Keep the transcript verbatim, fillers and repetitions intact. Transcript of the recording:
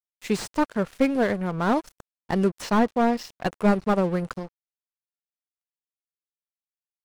She stuck her finger in her mouth and looked sidewise at Grandmother Winkle.